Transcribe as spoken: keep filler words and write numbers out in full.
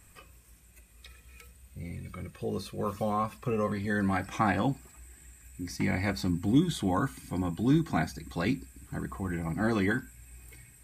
And I'm going to pull the swarf off, put it over here in my pile. You can see I have some blue swarf from a blue plastic plate I recorded on earlier.